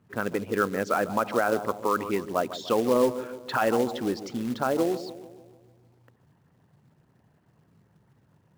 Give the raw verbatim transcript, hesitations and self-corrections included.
kind of been hit or miss. I've much rather preferred his like solo titles to his team titles.